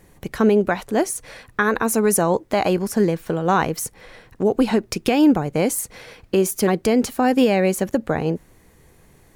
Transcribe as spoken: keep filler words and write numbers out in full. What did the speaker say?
becoming breathless, and as a result, they're able to live fuller lives. What we hope to gain by this is to identify the areas of the brain